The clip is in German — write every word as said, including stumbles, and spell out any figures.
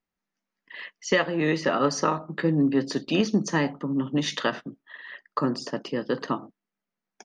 Seriöse Aussagen können wir zu diesem Zeitpunkt noch nicht treffen, konstatierte Tom.